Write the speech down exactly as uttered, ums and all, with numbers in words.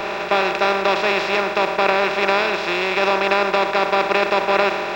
faltando seiscientos para el final, sigue dominando Capa Prieto por el